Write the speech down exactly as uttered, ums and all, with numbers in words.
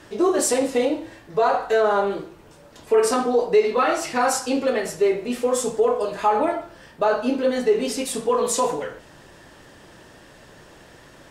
You do the same thing, but um, for example, the device has implements the V four support on hardware, but implements the V six support on software.